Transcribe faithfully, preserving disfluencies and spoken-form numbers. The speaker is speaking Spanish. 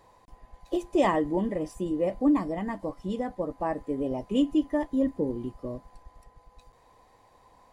Este álbum recibe una gran acogida por parte de la crítica y el público.